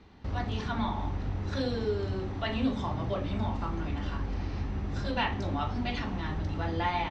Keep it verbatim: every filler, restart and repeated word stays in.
สวัสดีค่ะหมอคือวันนี้หนูขอมาบ่นให้หมอฟังหน่อยนะคะคือแบบหนูว่าเพิ่งไปทำงานวันนี้วันแรก